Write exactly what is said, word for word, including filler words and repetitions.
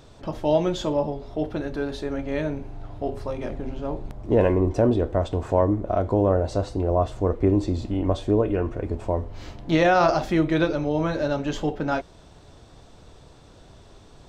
performance, so we're hoping to do the same again and hopefully get a good result. Yeah, and I mean, in terms of your personal form, a goal or an assist in your last four appearances, you must feel like you're in pretty good form. Yeah, I feel good at the moment, and I'm just hoping that